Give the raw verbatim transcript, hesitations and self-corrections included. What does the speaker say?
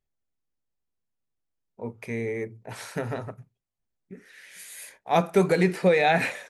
Okay. आप तो गलित हो यार।